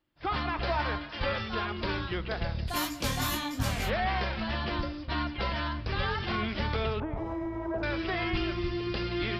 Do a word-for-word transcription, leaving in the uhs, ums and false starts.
Come on, buddy. Good time when you're there. Yeah. Do you believe in the things you